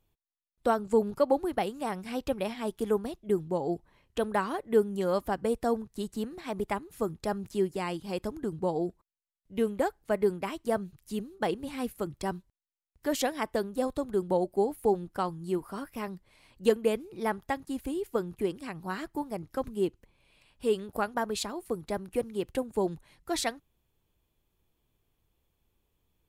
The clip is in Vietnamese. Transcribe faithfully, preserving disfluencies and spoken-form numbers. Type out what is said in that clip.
Toàn vùng có bốn mươi bảy nghìn hai trăm lẻ hai ki lô mét đường bộ, trong đó đường nhựa và bê tông chỉ chiếm hai mươi tám phần trăm chiều dài hệ thống đường bộ. Đường đất và đường đá dăm chiếm bảy mươi hai phần trăm. Cơ sở hạ tầng giao thông đường bộ của vùng còn nhiều khó khăn, dẫn đến làm tăng chi phí vận chuyển hàng hóa của ngành công nghiệp. Hiện khoảng ba mươi sáu phần trăm doanh nghiệp trong vùng có sẵn